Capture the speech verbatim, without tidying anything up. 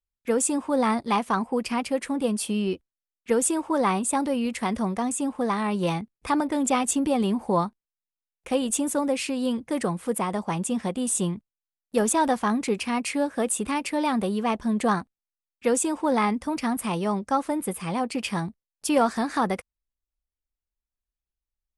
柔性护栏来防护叉车充电区域。柔性护栏相对于传统刚性护栏而言，它们更加轻便灵活，可以轻松地适应各种复杂的环境和地形，有效地防止叉车和其他车辆的意外碰撞。柔性护栏通常采用高分子材料制成，具有很好的